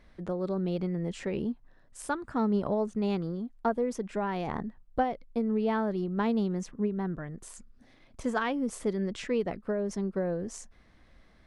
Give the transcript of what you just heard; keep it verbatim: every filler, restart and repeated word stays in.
the little maiden in the tree. Some call me Old Nanny, others a Dryad, but in reality my name is Remembrance. 'Tis I who sit in the tree that grows and grows.